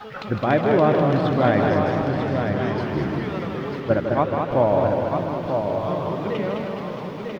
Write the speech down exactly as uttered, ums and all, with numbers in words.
The Bible often describes but a prophet Paul